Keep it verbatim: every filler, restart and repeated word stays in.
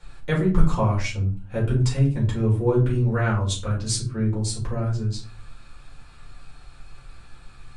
Every precaution had been taken to avoid being roused by disagreeable surprises.